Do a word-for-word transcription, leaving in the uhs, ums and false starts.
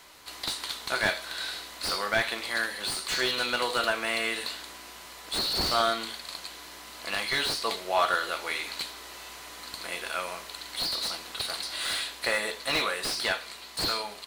Okay, so we're back in here. Here's the tree in the middle that I made. Here's the sun. And now here's the water that we made. Oh, I'm still saying the difference. Okay, anyways, yeah. So